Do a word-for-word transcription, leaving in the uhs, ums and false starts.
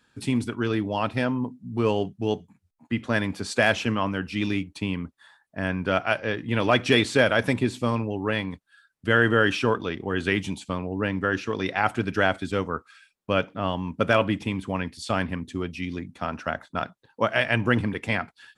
teams that really want him will will be planning to stash him on their G League team. And, uh, I, you know, like Jay said, I think his phone will ring very, very shortly, or his agent's phone will ring very shortly after the draft is over. But um, but that'll be teams wanting to sign him to a G League contract, not or, and bring him to camp.